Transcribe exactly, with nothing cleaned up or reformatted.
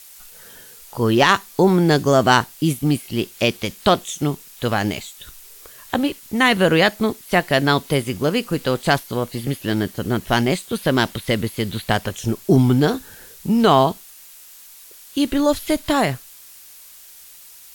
Коя умна глава измисли ете точно това нещо? Ами, най-вероятно, всяка една от тези глави, които участва в измисленето на това нещо, сама по себе си е достатъчно умна, но и е било все тая.